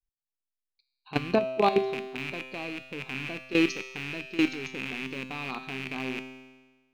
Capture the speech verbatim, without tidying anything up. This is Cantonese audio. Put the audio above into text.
肯德龜同肯德雞去肯德基食肯德基最出名嘅巴辣香雞